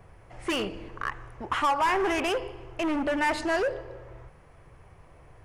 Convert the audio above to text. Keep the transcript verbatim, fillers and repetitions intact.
See how I am reading in international